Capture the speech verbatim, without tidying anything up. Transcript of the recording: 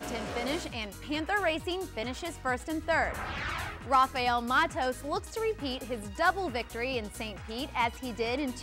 Ten finish, and Panther Racing finishes first and third. Rafael Matos looks to repeat his double victory in Saint Pete as he did in